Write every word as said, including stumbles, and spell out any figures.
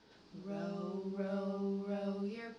Row, row, row your